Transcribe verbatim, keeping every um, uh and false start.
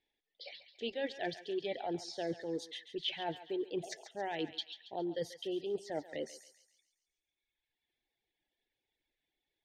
Figures are skated on circles which have been inscribed on the skating surface.